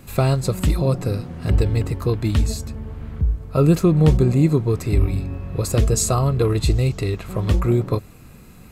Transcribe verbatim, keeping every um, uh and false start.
fans of the author and the mythical beast. A little more believable theory was that the sound originated from a group of